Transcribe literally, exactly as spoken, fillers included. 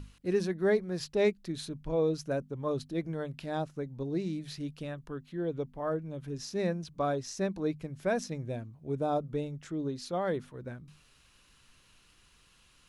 It is a great mistake to suppose that the most ignorant Catholic believes he can procure the pardon of his sins by simply confessing them without being truly sorry for them.